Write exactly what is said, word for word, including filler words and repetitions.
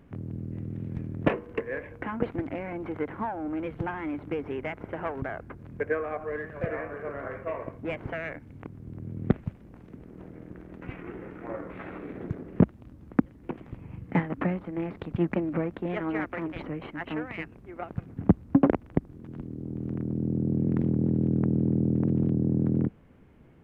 Yes? Congressman Ahrens is at home and his line is busy. That's the holdup. But tell the operator to set it under our call. Yes, sir. Uh, the president asked if you can break in yes, on that conversation. I sure am. You're welcome.